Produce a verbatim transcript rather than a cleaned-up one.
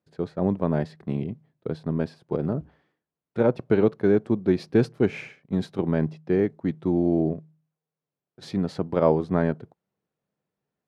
с цел само дванайсет книги, т.е. на месец по една, трябва ти период, където да изтестваш инструментите, които си насъбрал, знанията,